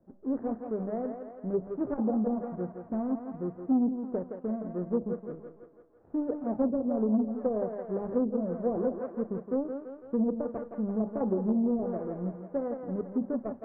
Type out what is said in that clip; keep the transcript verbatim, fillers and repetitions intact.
irrationnelle, mais surabondante de sens, de signification, de vérité. Si, en regardant le mystère, la raison voit l'obscurité, ce n'est pas parce qu'il n'y a pas de lumière dans le mystère, mais plutôt parce